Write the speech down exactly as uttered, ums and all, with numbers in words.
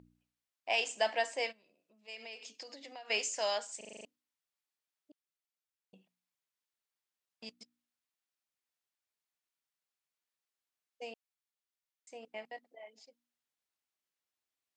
É isso, dá pra você ver meio que tudo de uma vez só, assim. Sim, sim, é verdade.